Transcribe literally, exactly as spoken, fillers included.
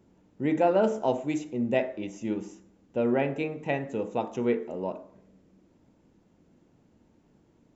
regardless of which index is used the ranking tend to fluctuate a lot